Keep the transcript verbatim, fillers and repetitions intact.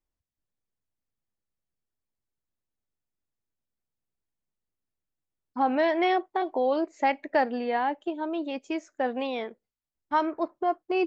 हमने अपना goal set कर लिया कि हमें ये चीज करनी है। हम उसमें अपनी